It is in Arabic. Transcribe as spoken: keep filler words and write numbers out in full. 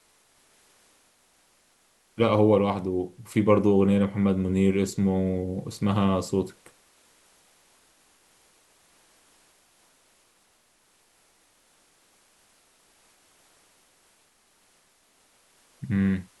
لا هو لوحده. في برضه أغنية لمحمد منير اسمه اسمها صوتك. مم.